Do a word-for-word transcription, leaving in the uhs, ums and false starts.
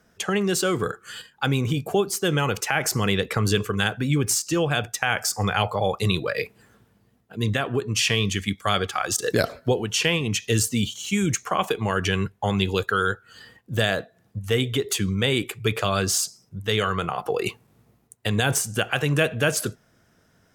turning this over. I mean, he quotes the amount of tax money that comes in from that, but you would still have tax on the alcohol anyway. I mean, that wouldn't change if you privatized it. Yeah. What would change is the huge profit margin on the liquor that they get to make because they are a monopoly. And that's the, I think that that's the